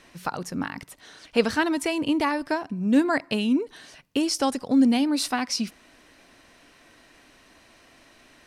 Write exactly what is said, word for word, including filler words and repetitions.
fouten maakt. Hey, we gaan er meteen induiken. Nummer één is dat ik ondernemers vaak zie